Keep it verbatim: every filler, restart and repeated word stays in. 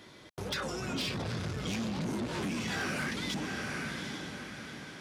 Touch, you will be hurt.